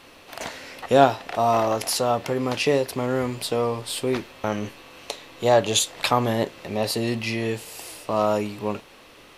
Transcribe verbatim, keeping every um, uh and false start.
yeah, uh, that's uh, pretty much it. It's my room, so sweet. Um, yeah, just comment, message if uh, you want to